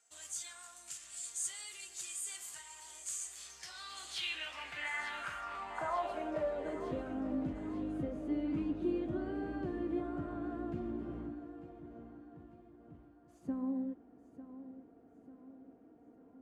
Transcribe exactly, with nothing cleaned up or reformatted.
Sans